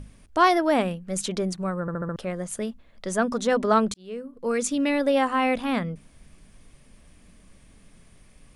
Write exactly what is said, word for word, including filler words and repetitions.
By the way, Mister Dinsmore murmured carelessly, does Uncle Joe belong to you, or is he merely a hired hand?